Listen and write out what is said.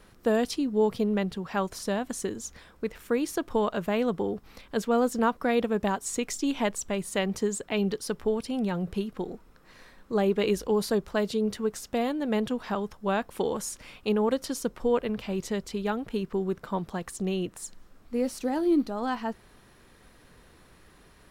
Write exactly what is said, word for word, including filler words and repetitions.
thirty walk-in mental health services with free support available, as well as an upgrade of about sixty Headspace centres aimed at supporting young people. Labor is also pledging to expand the mental health workforce in order to support and cater to young people with complex needs. The Australian dollar has